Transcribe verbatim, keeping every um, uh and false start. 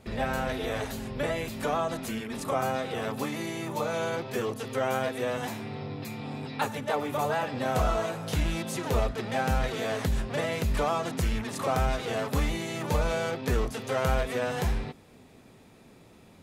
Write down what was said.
Nah, yeah, make all the demons quiet, yeah. We were built to thrive, yeah. I think that we've all had enough. What keeps you up at night, yeah. Make all the demons quiet, yeah. We were built to thrive, yeah.